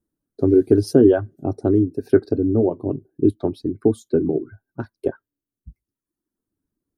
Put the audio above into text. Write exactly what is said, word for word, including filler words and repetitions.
De brukade säga att han inte fruktade någon utom sin fostermor, Akka.